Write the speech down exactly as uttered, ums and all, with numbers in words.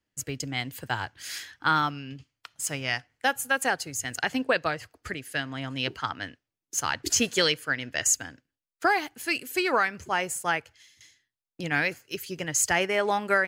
be demand for that. Um, so, yeah, that's that's our two cents. I think we're both pretty firmly on the apartment side, particularly for an investment. For, for, for your own place, like, you know, if, if you're going to stay there longer